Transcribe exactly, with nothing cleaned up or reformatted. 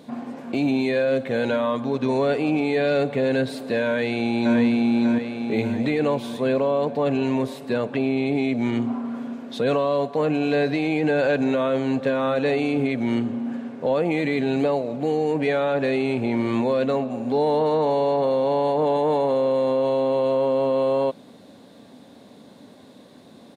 إياك نعبد وإياك نستعين اهدنا الصراط المستقيم صراط الذين أنعمت عليهم غير المغضوب عليهم ولا الضالين.